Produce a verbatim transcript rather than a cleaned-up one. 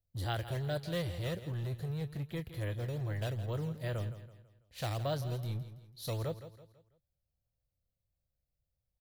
झारखंडांतले हेर उल्लेखनीय क्रिकेट खेळगडे म्हणल्यार वरुण एरोन, शाहबाज नदीम, सौरभ